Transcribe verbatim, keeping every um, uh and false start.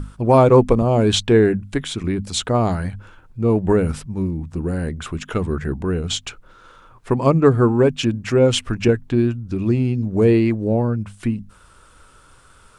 The wide-open eyes stared fixedly at the sky. No breath moved the rags which covered her breast. From under her wretched dress projected the lean, way-worn feet.